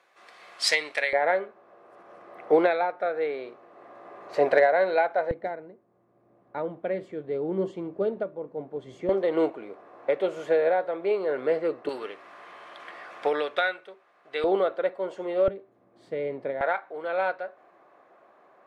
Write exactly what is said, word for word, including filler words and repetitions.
se entregarán una lata de se entregarán latas de carne a un precio de uno cincuenta por composición de núcleo. Esto sucederá también en el mes de octubre. Por lo tanto, de uno a tres consumidores se entregará una lata